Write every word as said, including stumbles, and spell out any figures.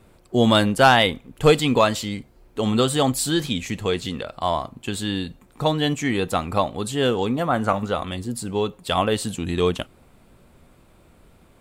我们在推进关系，我们都是用肢体去推进的啊，就是空间距离的掌控。我记得我应该蛮常讲，每次直播讲到类似主题都会讲。